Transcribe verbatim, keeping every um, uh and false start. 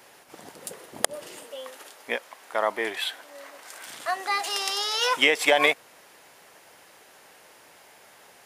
Ya, Caraberis. Om Daddy. Yes, Yani.